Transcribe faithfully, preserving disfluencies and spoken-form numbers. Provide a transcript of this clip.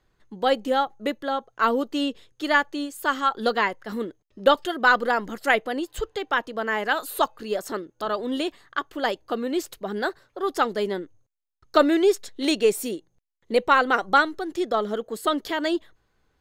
वैद्य, विप्लव, आहुति, किराती, शाह लगायतका हुन्। डाक्टर बाबुराम भट्टराई पनि छुट्टै पार्टी बनाएर सक्रिय छन्, तर उनले आफूलाई कम्युनिस्ट भन्न रुचाउँदैनन्। Communist legacy. नेपालमा वामपन्थी दलहरूको संख्या नै